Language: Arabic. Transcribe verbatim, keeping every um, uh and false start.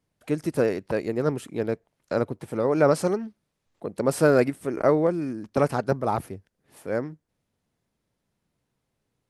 مشكلتي ت- ت- يعني انا مش يعني انا كنت في العقله مثلا، كنت مثلا اجيب في الاول ثلاث عدات بالعافيه، فاهم؟